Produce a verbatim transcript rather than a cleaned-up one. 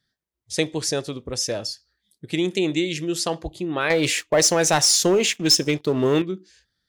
cem por cento do processo. Eu queria entender e esmiuçar um pouquinho mais quais são as ações que você vem tomando